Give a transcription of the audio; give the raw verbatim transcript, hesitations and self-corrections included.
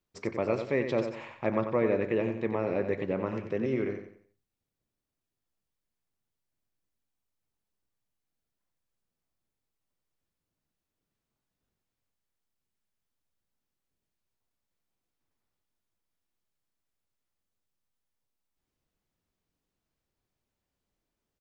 que para esas fechas hay más probabilidad de que haya gente más, de que haya más gente libre.